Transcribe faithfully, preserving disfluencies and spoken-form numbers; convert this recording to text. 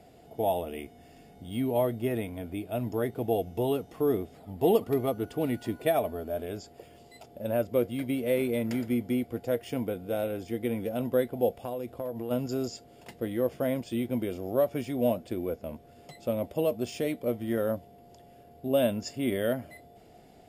quality. You are getting the unbreakable bulletproof, bulletproof up to twenty-two caliber, that is. And has both U V A and U V B protection, but that is, you're getting the unbreakable polycarb lenses for your frame, so you can be as rough as you want to with them. So I'm going to pull up the shape of your lens here,